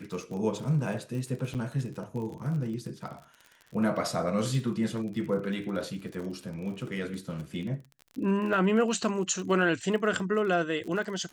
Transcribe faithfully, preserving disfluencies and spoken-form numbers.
ciertos juegos, anda, este, este personaje es de tal juego, anda, y este, o sea, una pasada. No sé si tú tienes algún tipo de película así que te guste mucho, que hayas visto en el cine. Mm, A mí me gusta mucho, bueno, en el cine, por ejemplo, la de una que me